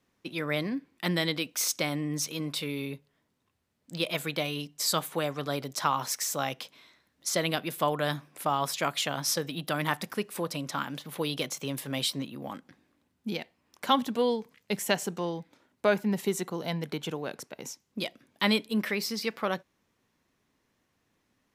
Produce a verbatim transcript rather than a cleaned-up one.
that you're in, and then it extends into your everyday software-related tasks like setting up your folder file structure so that you don't have to click fourteen times before you get to the information that you want. Yeah. Comfortable, accessible, both in the physical and the digital workspace. Yeah. And it increases your product.